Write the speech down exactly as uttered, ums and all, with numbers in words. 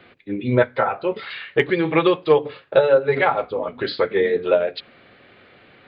in mercato, e quindi un prodotto eh, legato a questa che è la